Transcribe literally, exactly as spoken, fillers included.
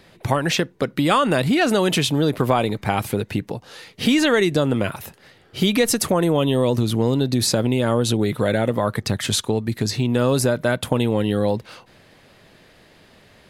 partnership. But beyond that, he has no interest in really providing a path for the people. He's already done the math. He gets a twenty-one-year-old who's willing to do seventy hours a week right out of architecture school because he knows that that twenty-one-year-old